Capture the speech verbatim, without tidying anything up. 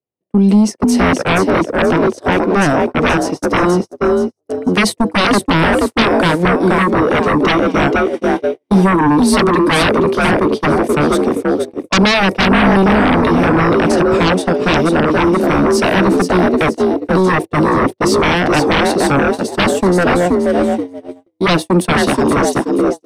du lige skal tage et øjeblik og trække vejret og være til stede. Hvis du gør det bare få gange i løbet af den dag her i julen, så vil det gøre en kæmpe, kæmpe forskel. Og når jeg gerne vil minde om det her med at tage pauser på hele juleferien, så er det fordi, at lige efter lige desværre er vores sæson, så stresssygemelder. Jeg synes også, jeg har læst